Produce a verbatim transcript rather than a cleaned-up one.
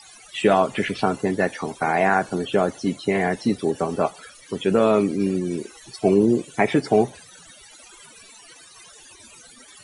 需要就是上天在惩罚呀，可能需要祭天呀、祭祖等等。我觉得，嗯，从还是从